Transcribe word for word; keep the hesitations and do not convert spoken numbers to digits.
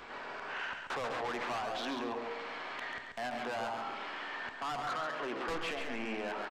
twelve forty-five Zulu, and uh, I'm currently approaching the uh,